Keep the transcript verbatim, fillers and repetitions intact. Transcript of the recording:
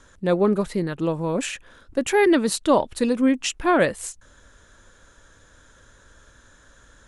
No one got in at La Roche. The train never stopped till it reached Paris.